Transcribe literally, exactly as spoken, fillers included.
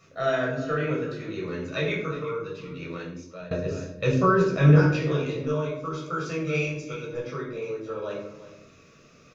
Uh, I'm starting with the two D ones. I do prefer the two D ones, but as at first, I'm not generally into like first person games, but the Metroid games are like